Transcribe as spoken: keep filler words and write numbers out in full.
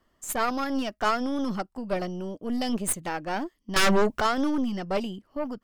ಸಾಮಾನ್ಯ ಕಾನೂನು ಹಕ್ಕುಗಳನ್ನು ಉಲ್ಲಂಘಿಸಿದಾಗ ನಾವು ಕಾನೂನಿನ ಬಳಿ ಹೋಗುತ್ತೇವೆ.